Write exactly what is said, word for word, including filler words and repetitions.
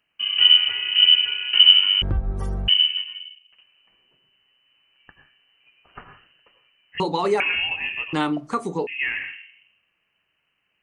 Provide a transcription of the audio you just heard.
Hậu báo Nam khắc phục hậu